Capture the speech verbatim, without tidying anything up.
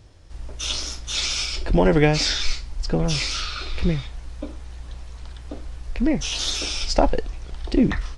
Come on over, guys. What's going on? Come here. Come here. Stop it. Dude.